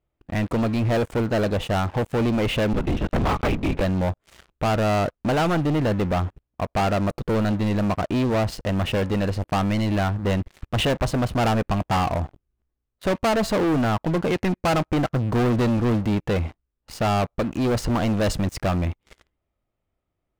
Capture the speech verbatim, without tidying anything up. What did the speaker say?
And kung maging helpful talaga siya, hopefully may share mo din siya sa mga kaibigan mo para malaman din nila, di ba? O para matutunan din nila makaiwas and ma-share din nila sa family nila, then ma-share pa sa mas marami pang tao. So para sa una, kumbaga ito yung parang pinaka-golden rule dito eh, sa pag-iwas sa mga investment scam eh.